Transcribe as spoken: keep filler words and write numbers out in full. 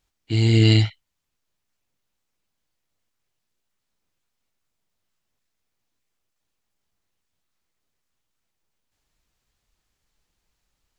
ええ、